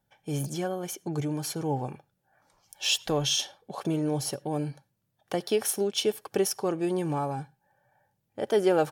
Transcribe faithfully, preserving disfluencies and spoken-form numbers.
и сделалось угрюмо суровым. «Что ж», — ухмыльнулся он, — «таких случаев к прискорбию немало. Это дело